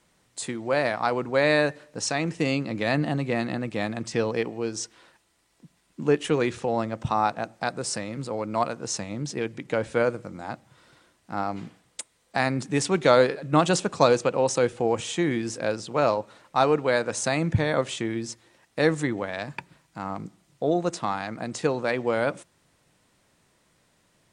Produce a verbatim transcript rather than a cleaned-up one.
to wear. I would wear the same thing again and again and again until it was literally falling apart at, at the seams, or not at the seams. It would be, go further than that. Um, and this would go not just for clothes, but also for shoes as well. I would wear the same pair of shoes everywhere, um, all the time, until they were